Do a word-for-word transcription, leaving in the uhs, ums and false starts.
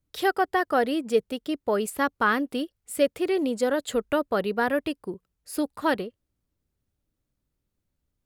ଶିକ୍ଷକତା କରି ଯେତିକି ପଇସା ପାଆନ୍ତି, ସେଥିରେ ନିଜର ଛୋଟ ପରିବାରଟିକୁ ସୁଖରେ